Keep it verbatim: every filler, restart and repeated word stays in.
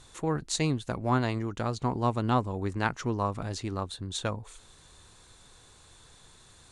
For it seems that one angel does not love another with natural love as he loves himself.